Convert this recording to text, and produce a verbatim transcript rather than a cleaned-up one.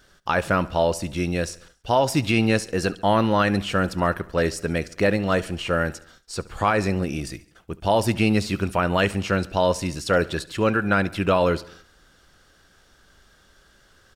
I found Policy Genius. Policy Genius is an online insurance marketplace that makes getting life insurance surprisingly easy. With Policy Genius, you can find life insurance policies that start at just two hundred ninety-two dollars